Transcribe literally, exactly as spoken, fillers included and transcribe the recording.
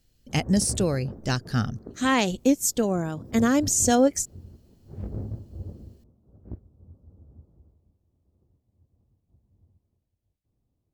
Aetna Story dot com. Hi, it's Doro, and I'm so excited.